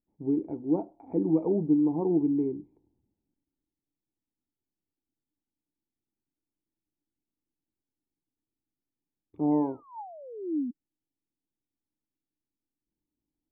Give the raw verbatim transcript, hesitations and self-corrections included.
والاجواء حلوه قوي بالنهار وبالليل. اه